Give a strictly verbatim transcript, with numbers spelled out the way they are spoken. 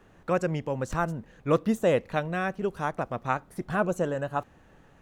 ก็จะมีโปรโมชั่นลดพิเศษครั้งหน้าที่ลูกค้ากลับมาพัก สิบห้าเปอร์เซ็นต์ เลยนะครับ